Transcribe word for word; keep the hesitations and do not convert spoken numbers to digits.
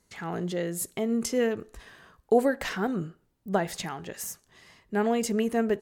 challenges and to overcome life's challenges, not only to meet them, but